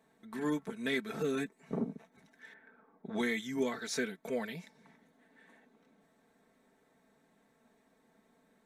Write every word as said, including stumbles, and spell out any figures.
group or neighborhood where you are considered corny,